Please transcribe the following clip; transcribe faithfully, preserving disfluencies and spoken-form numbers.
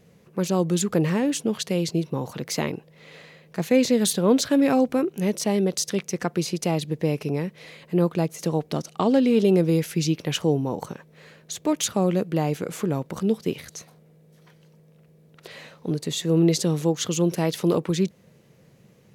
maar zal bezoek aan huis nog steeds niet mogelijk zijn. Cafés en restaurants gaan weer open, hetzij met strikte capaciteitsbeperkingen. En ook lijkt het erop dat alle leerlingen weer fysiek naar school mogen. Sportscholen blijven voorlopig nog dicht. Ondertussen wil minister van Volksgezondheid van de oppositie